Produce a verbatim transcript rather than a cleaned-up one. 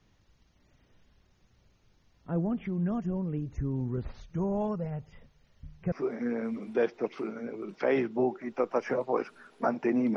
I want you not only to restore that desktop, Facebook y tot això, pues, mantenim